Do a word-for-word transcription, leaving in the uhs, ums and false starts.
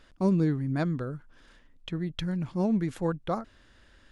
Only remember to return home before dark.